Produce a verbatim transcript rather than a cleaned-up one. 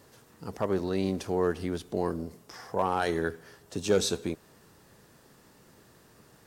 I probably lean toward he was born prior to Joseph being